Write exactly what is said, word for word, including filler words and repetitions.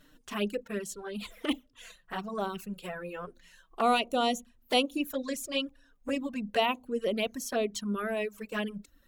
take it personally, have a laugh and carry on. All right, guys, thank you for listening. We will be back with an episode tomorrow regarding